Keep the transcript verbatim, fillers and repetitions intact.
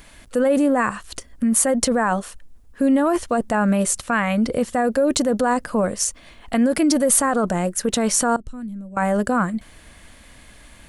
The lady laughed, and said to Ralph, "Who knoweth what thou mayst find, if thou go to the Black Horse, and look into the saddle-bags which I saw upon him a while agone?"